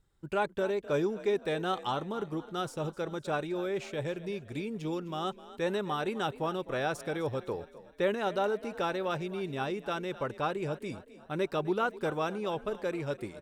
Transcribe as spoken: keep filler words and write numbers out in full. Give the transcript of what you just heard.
કોન્ટ્રાક્ટરે કહ્યું કે તેના આર્મર ગ્રૂપના સહકર્મચારીઓએ શહેરની ગ્રીન ઝોનમાં તેને મારી નાખવાનો પ્રયાસ કર્યો હતો, તેણે અદાલતી કાર્યવાહીની ન્યાયીતાને પડકારી હતી અને કબૂલાત કરવાની ઓફર કરી હતી.